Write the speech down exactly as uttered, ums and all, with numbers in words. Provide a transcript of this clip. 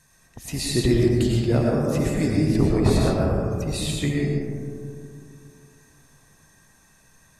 Tisri lkila, tifidi tuɣ issaɣ, tisfi